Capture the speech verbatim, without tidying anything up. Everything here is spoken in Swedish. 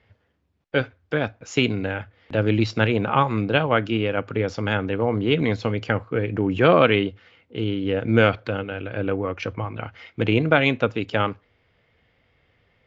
öppet sinne där vi lyssnar in andra och agerar på det som händer i vår omgivning, som vi kanske då gör i, i möten eller, eller workshop med andra. Men det innebär inte att vi kan